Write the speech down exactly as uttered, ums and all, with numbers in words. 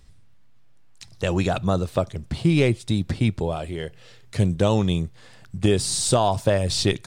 that we got motherfucking P H D people out here condoning this soft ass shit